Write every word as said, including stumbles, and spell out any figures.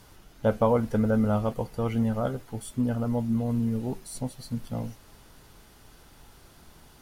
La parole est à Madame la rapporteure générale, pour soutenir l'amendement numéro cent soixante-quinze.